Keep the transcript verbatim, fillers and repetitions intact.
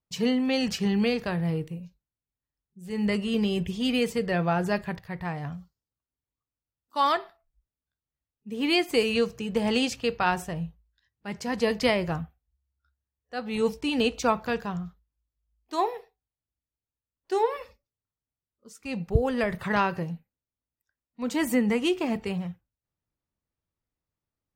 झिलमिल झिलमिल कर रहे थे। जिंदगी ने धीरे से दरवाज़ा खटखटाया। कौन? धीरे से युवती दहलीज के पास आई। बच्चा जग जाएगा। तब युवती ने चौंक कर कहा, तुम तुम उसके बोल लड़खड़ा गए। मुझे जिंदगी कहते हैं।